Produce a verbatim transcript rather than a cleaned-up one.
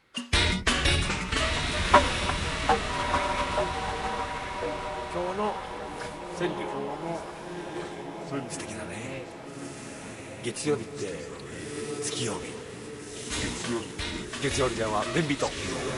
今日の川柳、今日の素敵だね。月曜日って月曜日、月曜日、月曜日では便秘と。